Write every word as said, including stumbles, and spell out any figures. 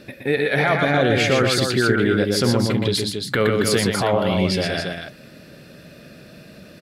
How bad is Shar security that someone can just go to the same colony he's at?